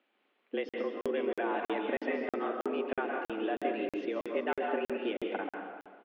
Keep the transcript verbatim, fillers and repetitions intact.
Le strutture murarie presentano alcuni tratti in laterizio ed altri in pietra.